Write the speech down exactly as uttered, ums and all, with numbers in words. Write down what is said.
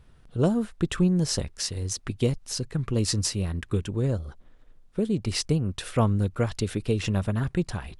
Love between the sexes begets a complacency and goodwill, very distinct from the gratification of an appetite